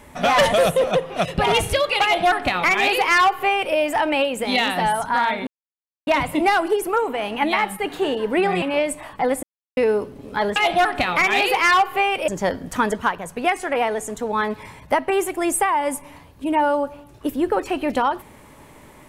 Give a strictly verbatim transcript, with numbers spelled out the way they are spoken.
Yes. But he's still getting a workout, and right? And his outfit is amazing. Yes, so, um, right. Yes, no, he's moving, and yeah. that's the key. Really, right. is I listen to I listen to workout, and right? his outfit. I listen to tons of podcasts, but yesterday I listened to one that basically says, you know, if you go take your dog